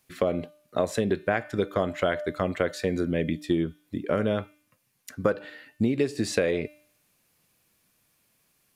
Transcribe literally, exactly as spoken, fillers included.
refund. I'll send it back to the contract. The contract sends it maybe to the owner. But needless to say,